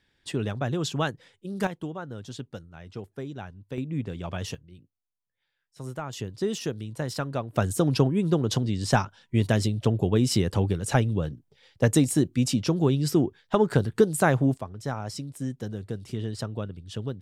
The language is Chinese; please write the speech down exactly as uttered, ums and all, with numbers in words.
去了两百六十万，应该多半呢就是本来就非蓝非绿的摇摆选民。上次大选，这些选民在香港反送中运动的冲击之下，因为担心中国威胁，投给了蔡英文。但这一次比起中国因素，他们可能更在乎房价、薪资等等更贴身相关的民生问题。